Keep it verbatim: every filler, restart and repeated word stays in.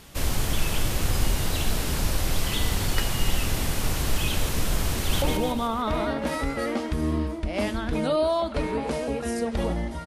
Woman, and I know the way so well.